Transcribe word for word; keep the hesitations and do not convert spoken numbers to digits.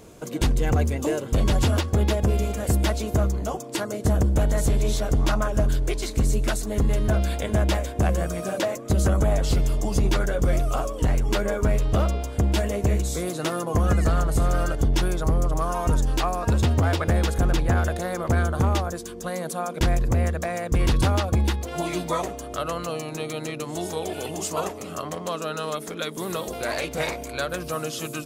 Let's get you jammed like Vendetta. In the truck with that bitty cuts, patchy fuck, nope, time me tuck, got that city shut. I might love bitches can see cussing in the up in the back, got that bring her back to some rap shit. Uzi vertebrae up like vertebrae up, pearly gates. Bitch, number one is on the sun, trees, I'm on some artists, authors. Right when they was calling me out, I came around the hardest, playing target practice, mad the bad bitch target. Who you bro? I don't know, you nigga need to move over. Who smoking? I'm on Mars right now, I feel like Bruno. Got eight pack, now this joint, this shit just